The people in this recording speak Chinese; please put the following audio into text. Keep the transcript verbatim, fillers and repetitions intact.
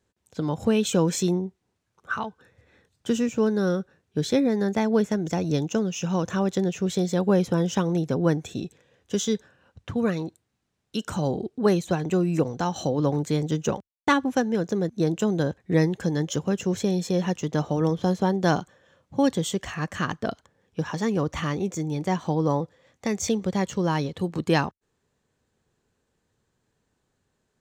什么灰球心。好，就是说呢，有些人呢在胃酸比较严重的时候，他会真的出现一些胃酸上逆的问题，就是突然一口胃酸就涌到喉咙间这种。大部分没有这么严重的人，可能只会出现一些他觉得喉咙酸酸的，或者是卡卡的，有好像有痰一直黏在喉咙，但清不太出来也吐不掉。